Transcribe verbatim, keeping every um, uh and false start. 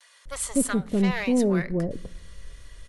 This is some fairy's work. work.